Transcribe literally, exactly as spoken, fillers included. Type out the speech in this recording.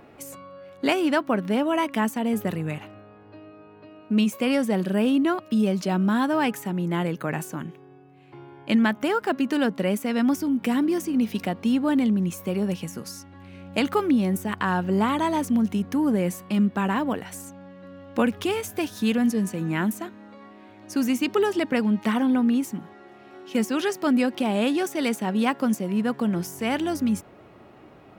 Leído por Débora Cázares de Rivera. Misterios del reino y el llamado a examinar el corazón. En Mateo capítulo trece vemos un cambio significativo en el ministerio de Jesús. Él comienza a hablar a las multitudes en parábolas. ¿Por qué este giro en su enseñanza? Sus discípulos le preguntaron lo mismo. Jesús respondió que a ellos se les había concedido conocer los misterios